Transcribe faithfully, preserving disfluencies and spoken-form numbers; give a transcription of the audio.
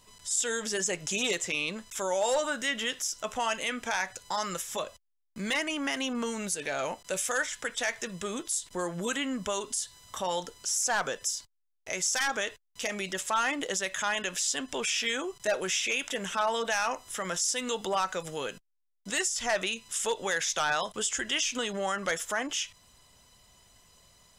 serves as a guillotine for all the digits upon impact on the foot. Many, many moons ago, the first protective boots were wooden boats called sabots. A sabot can be defined as a kind of simple shoe that was shaped and hollowed out from a single block of wood. This heavy footwear style was traditionally worn by French